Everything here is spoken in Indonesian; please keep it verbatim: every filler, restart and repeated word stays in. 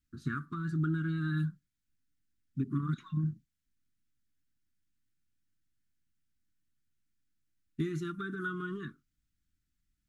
Siapa sebenarnya Big Motion? Iya, siapa itu namanya?